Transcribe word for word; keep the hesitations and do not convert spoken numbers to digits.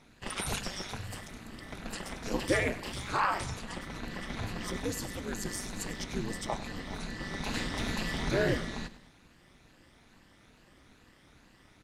Okay, hi. So this is the resistance H Q was talking about. Hey.